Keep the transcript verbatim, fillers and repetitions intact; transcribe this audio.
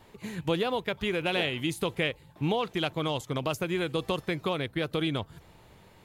Vogliamo capire da lei, visto che molti la conoscono, basta dire dottor Tencone qui a Torino,